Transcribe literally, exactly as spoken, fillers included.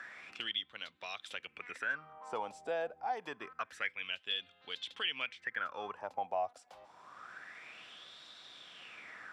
three D printed box I could put this in. So instead, I did the upcycling method, which pretty much taking an old Hefmon box,